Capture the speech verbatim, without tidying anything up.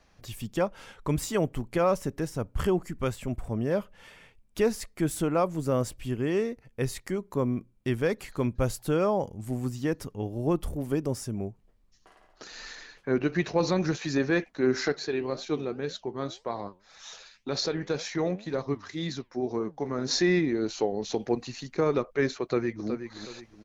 certificat, comme si en tout cas c'était sa préoccupation première. Qu'est-ce que cela vous a inspiré? Est-ce que comme évêque, comme pasteur, vous vous y êtes retrouvé dans ces mots? euh, Depuis trois ans que je suis évêque, chaque célébration de la messe commence par la salutation qu'il a reprise pour euh, commencer euh, son, son pontificat. La paix soit avec vous. Avec vous.